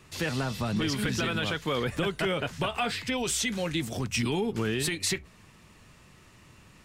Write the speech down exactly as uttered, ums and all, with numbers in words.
faire la vanne. Oui, vous faites la vanne à chaque fois, ouais. Donc, euh, bah, achetez aussi mon livre audio. Oui. C'est, c'est